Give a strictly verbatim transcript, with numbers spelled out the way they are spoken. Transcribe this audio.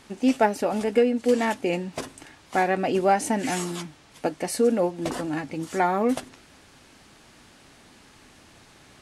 Tipa, so ang gagawin po natin para maiwasan ang pagkasunog nitong ating flour,